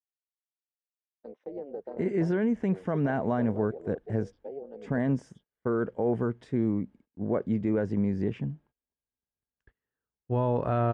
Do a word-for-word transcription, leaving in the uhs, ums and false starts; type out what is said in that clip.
Is there anything from that line of work that has transferred over to what you do as a musician? Well,